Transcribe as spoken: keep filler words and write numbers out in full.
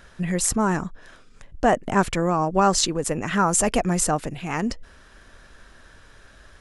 and her smile. But after all, while she was in the house, I kept myself in hand.